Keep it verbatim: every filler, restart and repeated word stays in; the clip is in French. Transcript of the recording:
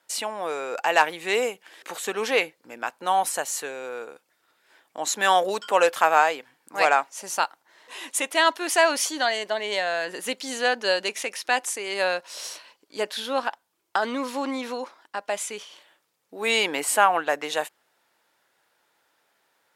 euh, à l'arrivée pour se loger. Mais maintenant, ça se... on se met en route pour le travail. Ouais, voilà. C'est ça. C'était un peu ça aussi dans les, dans les euh, épisodes d'Ex-Expat. C'est, euh, y a toujours un nouveau niveau à passer. Oui, mais ça, on l'a déjà fait.